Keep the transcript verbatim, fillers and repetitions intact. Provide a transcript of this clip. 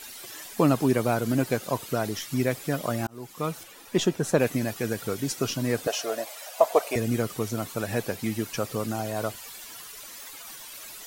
Holnap újra várom Önöket aktuális hírekkel, ajánlókkal, és hogyha szeretnének ezekről biztosan értesülni, akkor kérem iratkozzanak fel a Hetek YouTube csatornájára.